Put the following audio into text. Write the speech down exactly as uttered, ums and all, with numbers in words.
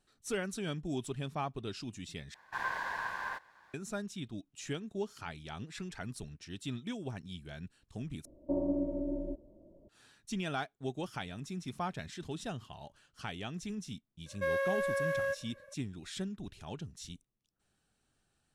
自然资源部昨天发布的数据显示，前三季度全国海洋生产总值近六万亿元，同比。近年来，我国海洋经济发展势头向好，海洋经济已经由高速增长期进入深度调整期。